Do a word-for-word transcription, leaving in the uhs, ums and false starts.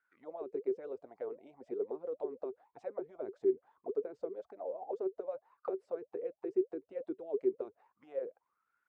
Jumala tekee sellaista, mikä on ihmisille mahdotonta, ja sen mä hyväksyn. Mutta tässä on myöskin osattava katsoa, että, ettei sitten tietty tulkinta vie